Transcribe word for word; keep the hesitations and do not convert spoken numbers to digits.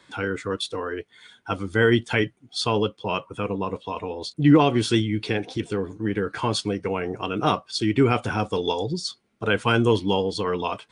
entire short story, have a very tight, solid plot without a lot of plot holes. You obviously, you can't keep the reader constantly going on and up. So you do have to have the lulls, but I find those lulls are a lot